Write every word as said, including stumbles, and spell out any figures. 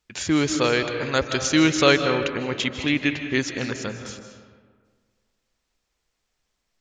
suicide and left a suicide note in which he pleaded his innocence.